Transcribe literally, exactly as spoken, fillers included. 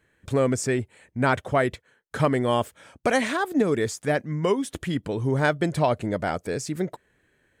diplomacy not quite coming off. But I have noticed that most people who have been talking about this, even